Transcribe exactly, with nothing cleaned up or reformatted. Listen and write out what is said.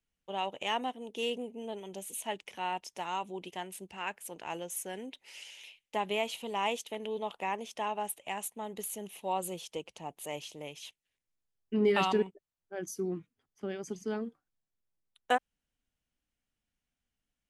oder auch ärmeren Gegenden, und das ist halt gerade da, wo die ganzen Parks und alles sind. Da wäre ich vielleicht, wenn du noch gar nicht da warst, erstmal ein bisschen vorsichtig tatsächlich. Nee, da stimme Ähm, ich halt zu. Sorry, was sollst du sagen?